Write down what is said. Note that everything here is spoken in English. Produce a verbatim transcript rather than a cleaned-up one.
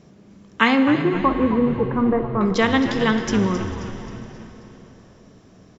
I am waiting for Izin to come back from Jalan Kilang Timur.